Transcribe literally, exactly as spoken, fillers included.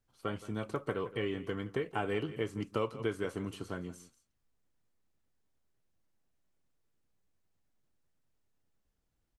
Frank Sinatra, pero evidentemente Adele es mi top desde hace muchos años.